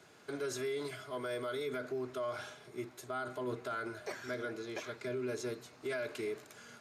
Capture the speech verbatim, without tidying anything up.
Rendezvény, amely már évek óta itt Várpalotán megrendezésre kerül, ez egy jelkép